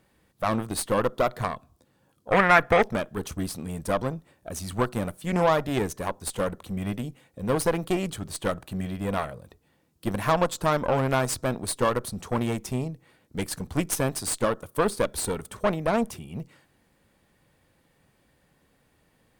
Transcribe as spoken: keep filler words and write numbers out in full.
founder of the startup dot com. Owen and I both met Rich recently in Dublin as he's working on a few new ideas to help the startup community and those that engage with the startup community in Ireland. Given how much time Owen and I spent with startups in twenty eighteen, it makes complete sense to start the first episode of twenty nineteen